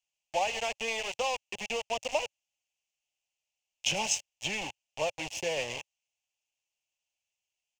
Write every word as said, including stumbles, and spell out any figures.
why you're not getting any results if you do it once a month. Just do what we say